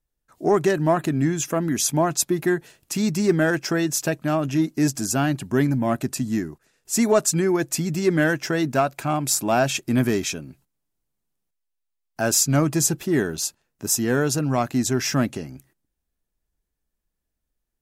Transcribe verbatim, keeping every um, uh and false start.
Or get market news from your smart speaker, T D Ameritrade's technology is designed to bring the market to you. See what's new at tdameritrade.com slash innovation. As snow disappears, the Sierras and Rockies are shrinking.